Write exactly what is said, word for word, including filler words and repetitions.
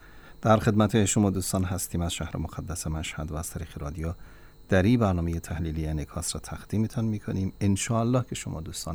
در خدمت شما دوستان هستیم از شهر مقدس مشهد و از طریق رادیو در این برنامه تحلیلی انعکاس را تقدیمتان می‌کنیم. ان شاء الله که شما دوستان